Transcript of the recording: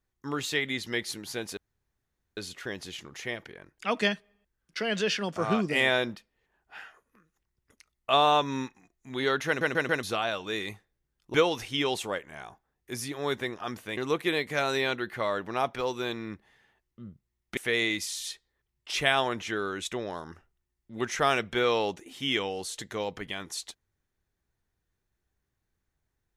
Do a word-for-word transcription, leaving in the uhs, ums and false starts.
Mercedes makes some sense as a transitional champion. Okay. Transitional for uh, who, then? And um, we are trying to trying to trying to Xia Li. Build heels right now is the only thing I'm thinking. You're looking at kind of the undercard. We're not building face challenger Storm. We're trying to build heels to go up against